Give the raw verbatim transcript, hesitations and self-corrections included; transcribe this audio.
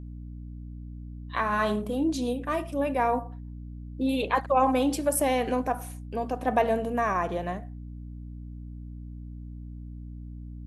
Ah, entendi. Ai, que legal. E atualmente você não tá, não tá trabalhando na área, né?